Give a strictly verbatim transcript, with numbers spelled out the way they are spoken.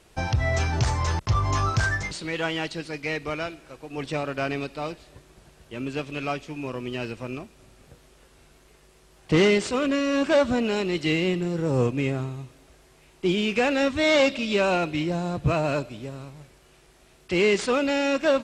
ስሜ ዳኛቸው ጸጋ ይባላል ከኮምቦልቻ ወረዳ ነው የመጣሁት የምዘፍንላችሁ ኦሮምኛ ዘፈን ነው ቴሶን ከፈናን ጄን ኦሮሚያ ዲጋለፌ ኪያ ቢያ ባግያ ቴሶን